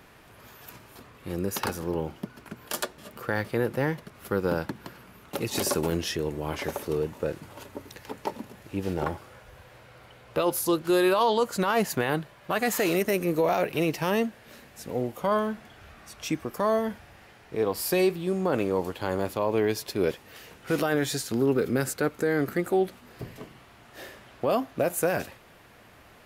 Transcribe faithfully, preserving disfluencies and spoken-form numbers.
And this has a little crack in it there for the, it's just the windshield washer fluid, but even though belts look good, it all looks nice, man. Like I say, anything can go out anytime. It's an old car, it's a cheaper car, it'll save you money over time, that's all there is to it. Hood liner's just a little bit messed up there and crinkled. Well, that's that.